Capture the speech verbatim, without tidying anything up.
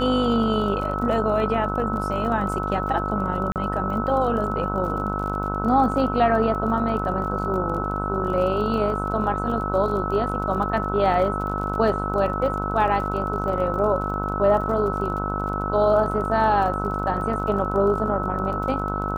y luego ella, pues no sé, va al psiquiatra, toma algún medicamento o los dejó. No, sí, claro, ella toma medicamentos, su, su ley es tomárselos todos los días y toma cantidades pues fuertes para que su cerebro pueda producir todas esas sustancias que no produce normalmente